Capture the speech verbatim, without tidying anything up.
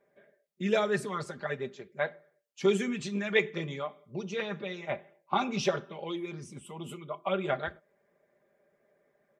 ilavesi varsa kaydedecekler. Çözüm için ne bekleniyor? Bu C H P'ye hangi şartta oy verirsin sorusunu da arayarak